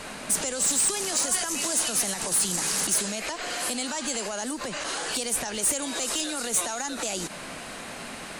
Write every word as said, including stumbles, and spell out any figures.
Pero sus sueños están puestos en la cocina y su meta en el Valle de Guadalupe. Quiere establecer un pequeño restaurante ahí.